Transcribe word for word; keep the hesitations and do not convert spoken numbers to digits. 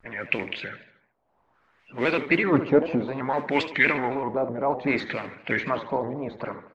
а не о Турции. В этот период Черчилль занимал пост первого лорда Адмиралтейства, то есть морского министра.